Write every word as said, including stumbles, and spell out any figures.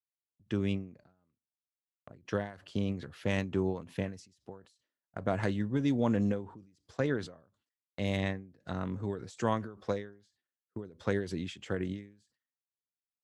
doing um, like DraftKings or FanDuel and fantasy sports about how you really want to know who these players are and um, who are the stronger players, who are the players that you should try to use.